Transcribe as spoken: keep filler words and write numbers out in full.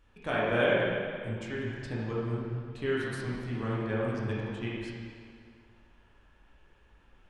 "Guy beg," entreated the Tin Woodman, tears of sympathy running down his nimble cheeks.